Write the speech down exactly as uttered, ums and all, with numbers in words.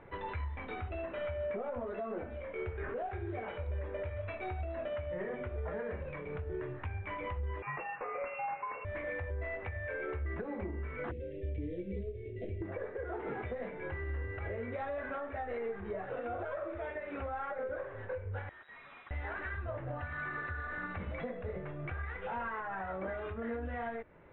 Vamos, la cámara. ¿Eh? A ver. Ella es ronda de ella. Ah, bueno, no le hagas.